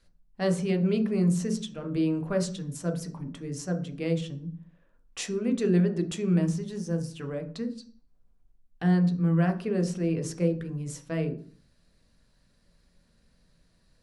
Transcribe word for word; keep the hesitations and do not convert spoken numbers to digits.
as he had meekly insisted on being questioned subsequent to his subjugation, truly delivered the two messages as directed, and miraculously escaping his fate.